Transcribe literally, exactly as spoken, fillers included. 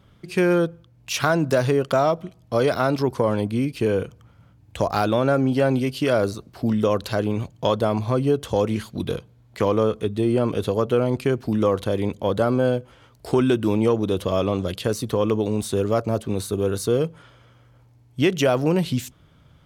که چند دهه قبل آیه اندرو کارنگی که تا الانم میگن یکی از پولدارترین آدمهای تاریخ بوده، که حالا عده‌ای هم اعتقاد دارن که پولدارترین آدم کل دنیا بوده تا الان و کسی تا حالا به اون ثروت نتونسته برسه. یه جوون هفده